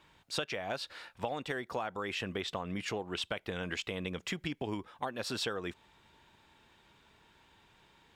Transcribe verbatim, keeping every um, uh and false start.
such as voluntary collaboration based on mutual respect and understanding of two people who aren't necessarily